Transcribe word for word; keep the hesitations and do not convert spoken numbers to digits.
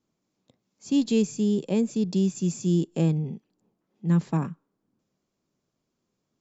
C J C N C D C C and NAFA